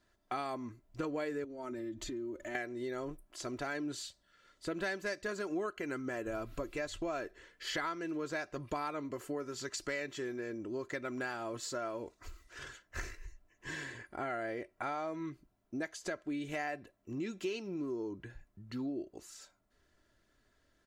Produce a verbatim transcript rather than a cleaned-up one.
um, the way they wanted it to. And, you know, sometimes sometimes that doesn't work in a meta. But guess what? Shaman was at the bottom before this expansion, and look at him now. So, all right. Um, next up, we had new game mode, Duels.